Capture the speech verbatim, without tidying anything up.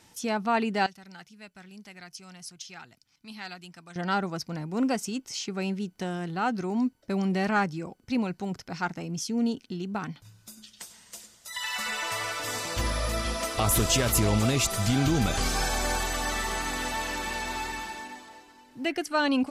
valide alternative per l'integrazione sociale. Mihaela Dincă Băjănaru vă spune bun găsit și vă invit la drum pe Unde Radio, primul punct pe harta emisiunii Liban. Asociații românești din lume. De câțiva ani